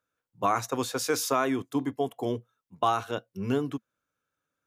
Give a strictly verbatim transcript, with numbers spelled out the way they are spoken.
Basta você acessar youtube ponto com barra Nando.